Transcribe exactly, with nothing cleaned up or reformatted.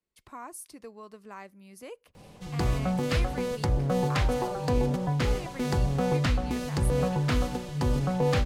Pass to the world of live music, and every week I tell you, every week we bring you fascinating